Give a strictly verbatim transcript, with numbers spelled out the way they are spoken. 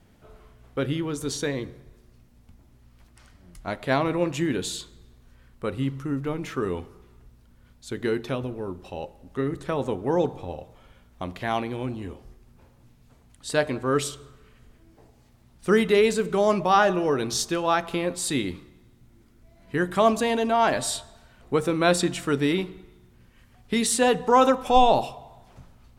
but he was the same. I counted on Judas, but he proved untrue. So go tell the word, Paul. Go tell the world, Paul, I'm counting on you. Second verse. Three days have gone by, Lord, and still I can't see. Here comes Ananias with a message for thee. He said, Brother Paul,